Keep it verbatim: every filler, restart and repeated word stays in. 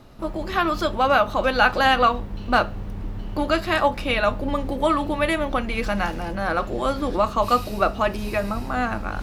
เพราะกูแค่รู้สึกว่าแบบเขาเป็นรักแรกแล้วแบบกูก็แค่โอเคแล้วกูมึงกูก็รู้กูไม่ได้เป็นคนดีขนาดนั้นอ่ะแล้วกูก็รู้สึกว่าเขากับกูแบบพอดีกันมากๆอ่ะ